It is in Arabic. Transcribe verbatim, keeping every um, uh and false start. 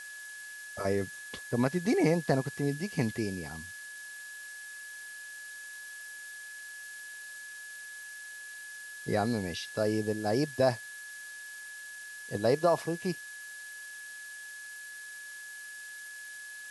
طيب. طب ما تديني هنت، انا كنت مديك هنتين يا عم. يا عم ماشي. طيب اللعيب ده، اللعيب ده افريقي؟